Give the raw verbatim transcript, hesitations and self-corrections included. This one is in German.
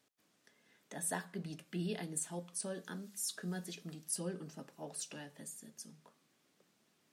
Das Sachgebiet B eines Hauptzollamts kümmert sich um die Zoll- und Verbrauchssteuerfestsetzung.